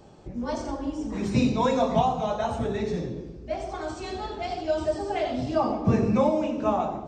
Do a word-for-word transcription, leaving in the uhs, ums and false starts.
No es lo mismo. You see, knowing about God, that's religion. ¿Ves? Conociendo de Dios, eso es religión. But knowing God